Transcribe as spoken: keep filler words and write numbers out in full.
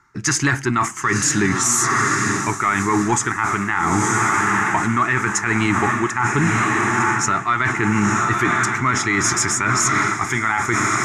just left enough threads loose of going, well, what's going to happen now? But I'm not ever telling you what would happen. So I reckon if it commercially is a success, I think on average